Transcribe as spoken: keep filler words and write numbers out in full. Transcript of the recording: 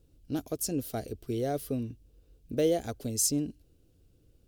na ɔte no fa apuei afam bɛyɛ akwansin